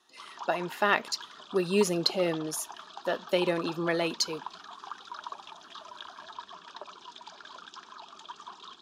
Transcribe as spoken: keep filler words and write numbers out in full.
But in fact, we're using terms that they don't even relate to.